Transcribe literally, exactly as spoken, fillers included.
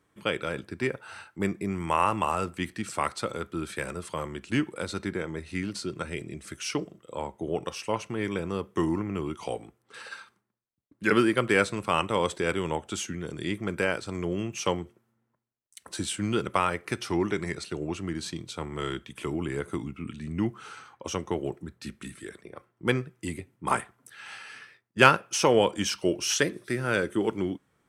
bredt og alt det der, men en meget, meget vigtig faktor er blevet fjernet fra mit liv, altså det der med hele tiden at have en infektion og gå rundt og slås med et eller andet og bøvle med noget i kroppen. Jeg ved ikke, om det er sådan for andre også, det er det jo nok tilsyneladende ikke, men der er altså nogen, som tilsyneladende bare ikke kan tåle den her sklerosemedicin, som øh, de kloge læger kan udbyde lige nu, og som går rundt med de bivirkninger. Men ikke mig. Jeg sover i skrå seng, det har jeg gjort nu